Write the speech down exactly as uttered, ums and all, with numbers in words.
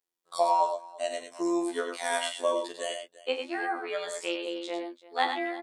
Call and improve your cash flow today. If you're a real estate agent, lender,